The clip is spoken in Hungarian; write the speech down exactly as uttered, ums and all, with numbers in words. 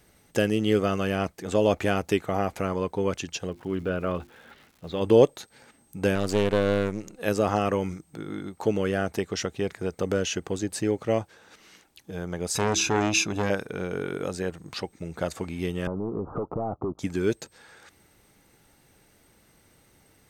tenni. Nyilván a ját, az alapjáték a Háfrával, a Kovacsicssal, a Kluiberrel az adott, de azért ez a három komoly játékos, aki érkezett a belső pozíciókra, meg a szélső is, ugye azért sok munkát fog igényelni, sok játékidőt.